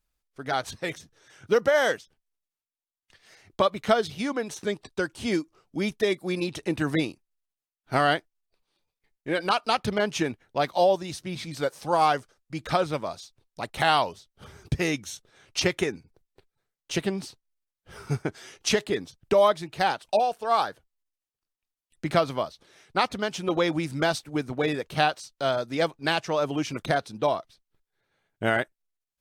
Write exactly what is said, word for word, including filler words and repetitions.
for God's sakes. They're bears. But because humans think that they're cute, we think we need to intervene. All right? You know, not, not to mention, like, all these species that thrive because of us, like cows, pigs, chicken, chickens, chickens, dogs, and cats all thrive because of us. Not to mention the way we've messed with the way that cats, uh, the ev- natural evolution of cats and dogs. All right?